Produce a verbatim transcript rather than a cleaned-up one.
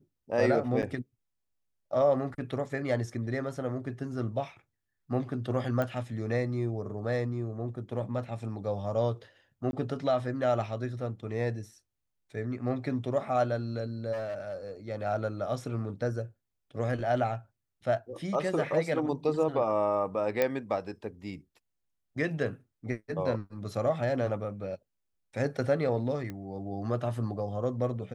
ايوه فلا فاهم. ممكن. اه ممكن تروح فين يعني اسكندرية مثلا، ممكن تنزل البحر، ممكن تروح المتحف اليوناني والروماني، وممكن تروح متحف المجوهرات، ممكن تطلع فهمني على حديقة أنطونيادس، فاهمني، ممكن تروح على ال ال يعني على القصر المنتزه، تروح القلعة. ففي كذا قصر حاجة قصر لو انت المنتزه مثلا. بقى بقى جامد بعد التجديد. جدا اه. جدا بصراحة، يعني أنا ب- ب- في حتة تانية والله، و- ومتحف المجوهرات برضو